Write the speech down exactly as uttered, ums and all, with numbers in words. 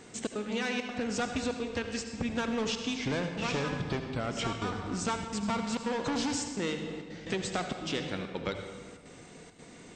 Spełniaje ten zapis o interdyscyplinarności. Źle się w tym teatrze dzieje. Zapis bardzo korzystny w tym statucie. Ten obek